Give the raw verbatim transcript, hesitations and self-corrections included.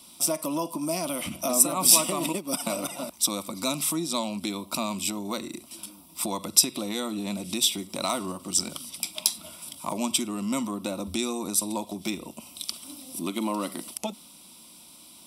It's like a local matter. Uh, it sounds like a local matter. So if a gun-free zone bill comes your way for a particular area in a district that I represent, I want you to remember that a bill is a local bill. Look at my record. But